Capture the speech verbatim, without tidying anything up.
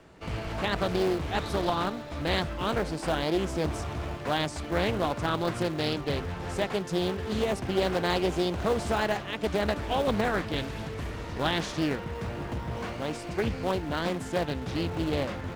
Kappa Mu Epsilon Math Honor Society since last spring, while Tomlinson named a second-team E S P N The Magazine COSIDA Academic All-American last year. Nice three point nine seven G P A.